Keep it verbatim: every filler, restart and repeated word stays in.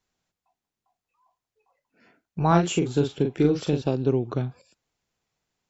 Мальчик заступился за друга.